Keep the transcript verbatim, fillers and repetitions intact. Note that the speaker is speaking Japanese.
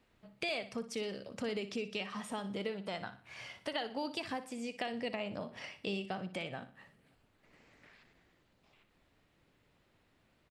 って途中トイレ休憩挟んでるみたいな。だから合計はちじかんぐらいの映画みたいな。